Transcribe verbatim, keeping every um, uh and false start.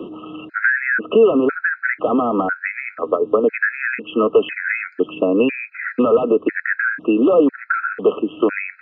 הזכירה מילה כמה המעשים, אבל בוא נגיד שנות ה-שבעים, וכשאני נולדתי, לא היו בחיסונים.